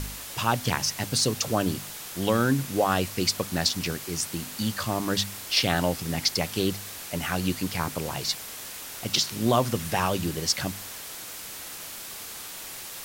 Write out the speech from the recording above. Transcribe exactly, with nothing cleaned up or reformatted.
Podcast, episode twenty. Learn why Facebook Messenger is the e-commerce channel for the next decade and how you can capitalize. I just love the value that has come